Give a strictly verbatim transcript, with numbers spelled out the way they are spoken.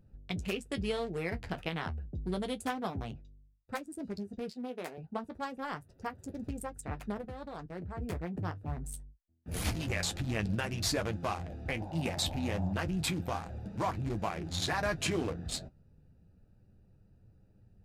and taste the deal we're cooking up. Limited time only. Prices and participation may vary while supplies last. Tax, tip, and fees extra. Not available on third-party ordering platforms. E S P N ninety-seven point five and E S P N ninety-two point five. Brought to you by Zada Jewelers.